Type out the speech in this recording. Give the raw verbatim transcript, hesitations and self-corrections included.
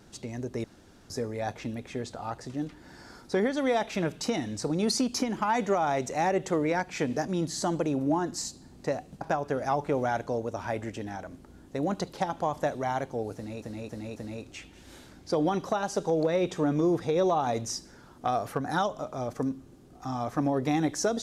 understand that they their reaction mixtures to oxygen. So here's a reaction of tin. So when you see tin hydrides added to a reaction, that means somebody wants to cap out their alkyl radical with a hydrogen atom. They want to cap off that radical with an eight, an eight, an eight, an H. So one classical way to remove halides uh, from, al uh, from, uh, from organic substances